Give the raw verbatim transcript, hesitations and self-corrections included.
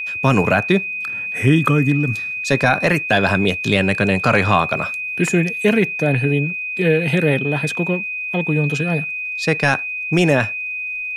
Panu Räty. Hei kaikille. Sekä erittäin vähän miettelijän näköinen Kari Haakana. Pysyin erittäin hyvin hereillä lähes koko alkujuontosi ajan. Sekä minä,